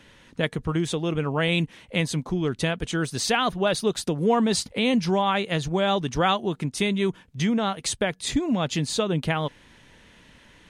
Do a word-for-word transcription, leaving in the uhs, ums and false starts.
that could produce a little bit of rain and some cooler temperatures. The southwest looks the warmest and dry as well. The drought will continue. Do not expect too much in Southern California.